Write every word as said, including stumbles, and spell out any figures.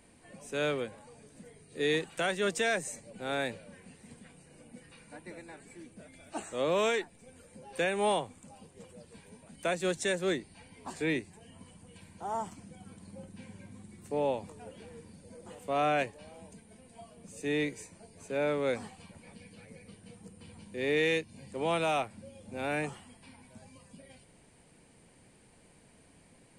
seven, eight. Touch your chest. Nine. Oi. Ten more. Touch your chest. Oi. Three. Four. Five. Six. Seven. Eight. Come on lah. Nine.